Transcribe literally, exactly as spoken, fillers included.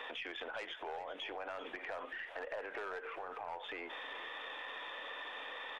when she was in high school, and she went on to become an editor at Foreign Policy